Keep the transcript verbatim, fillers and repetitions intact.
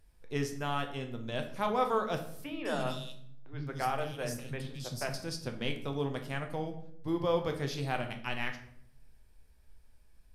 is not in the myth. However, Athena, who's the goddess that commissions Hephaestus to make the little mechanical bubo because she had an, an actual